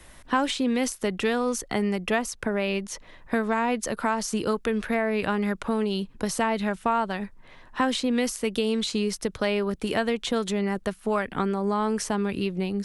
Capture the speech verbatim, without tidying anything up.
How she missed the drills and the dress parades, her rides across the open prairie on her pony beside her father. How she missed the games she used to play with the other children at the fort on the long summer evenings.